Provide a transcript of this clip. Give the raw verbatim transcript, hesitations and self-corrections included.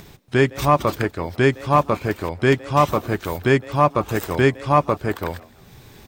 Big Papa Pickle, Big Papa Pickle, Big Papa Pickle, Big Papa Pickle, Big Papa Pickle.